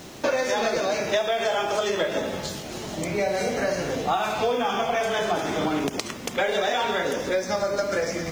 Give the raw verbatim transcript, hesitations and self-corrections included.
क्या बैठ जा राम तसली बैठ जा मीडिया नहीं प्रेस है। हाँ कोई ना प्रेस प्रेस मत बैठ जाओ भाई, आगे बैठ जाओ। प्रेस का मतलब प्रेस